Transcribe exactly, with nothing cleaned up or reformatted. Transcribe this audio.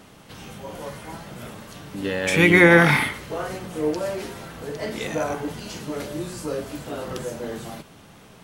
Yeah. Trigger. Yeah.